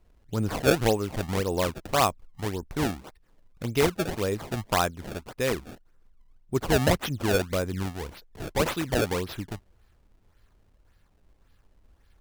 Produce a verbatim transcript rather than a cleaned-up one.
When the slaveholders had made a large crop, they were pleased, and gave the slaves from five to six days, which were much enjoyed by the negroes, especially by those who could